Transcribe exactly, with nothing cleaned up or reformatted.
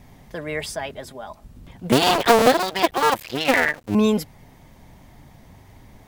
the rear sight as well. Being a little bit off here means